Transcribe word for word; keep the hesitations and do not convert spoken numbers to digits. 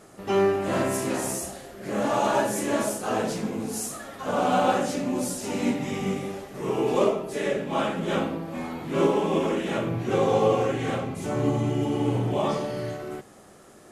Gracias, gracias agimus, agimus tibi, propter magnam, gloriam, gloriam tuam.